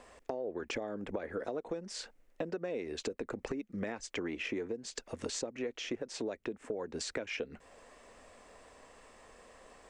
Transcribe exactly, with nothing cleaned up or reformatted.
All were charmed by her eloquence and amazed at the complete mastery she evinced of the subject she had selected for discussion.